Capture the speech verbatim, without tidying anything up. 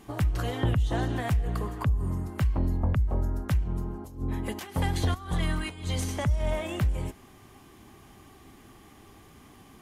montrer le Chanel Coco et te faire changer, oui j'essaye.